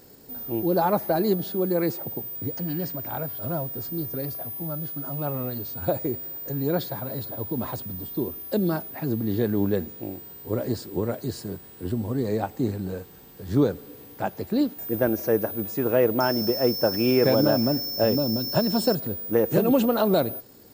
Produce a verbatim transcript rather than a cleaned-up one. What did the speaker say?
ولا عرضت عليه باش يولي رئيس حكومه، لان الناس ما تعرفش راهو تسميه رئيس الحكومه مش من انظار الرئيس. اللي يرشح رئيس الحكومه حسب الدستور اما الحزب اللي جا الاولاني ورئيس ورئيس الجمهوريه يعطيه الجواب تاع التكليف. اذا السيد حبيب السيد غير معني باي تغيير ولا تماما تماما. انا فسرت لك لانه مش من انظاري.